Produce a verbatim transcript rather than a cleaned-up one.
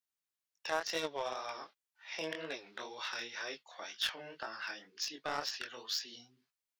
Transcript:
家姐話興寧路係喺葵涌，但係唔知巴士路線